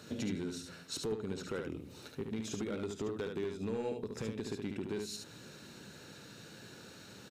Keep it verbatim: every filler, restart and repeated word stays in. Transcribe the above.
Jesus spoke in his cradle. It needs to be understood that there is no authenticity to this